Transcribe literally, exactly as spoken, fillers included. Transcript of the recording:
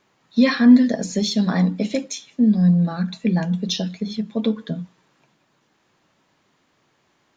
Hier handelt es sich um einen effektiven neuen Markt für landwirtschaftliche Produkte.